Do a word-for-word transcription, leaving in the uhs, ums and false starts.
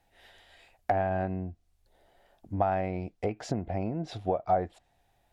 And my aches and pains, what I